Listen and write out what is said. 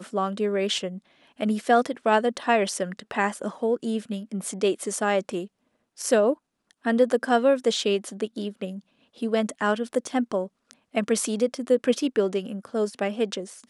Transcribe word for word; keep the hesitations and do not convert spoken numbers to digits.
of long duration, and he felt it rather tiresome to pass a whole evening in sedate society. So, under the cover of the shades of the evening, he went out of the temple, and proceeded to the pretty building enclosed by hedges.